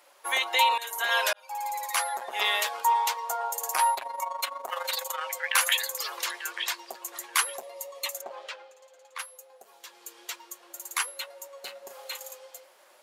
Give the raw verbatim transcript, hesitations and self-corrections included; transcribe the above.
Everything designer. Yeah.